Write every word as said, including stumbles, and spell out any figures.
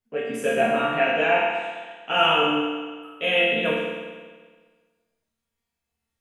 Like you said, that mom had that. Um, and, you know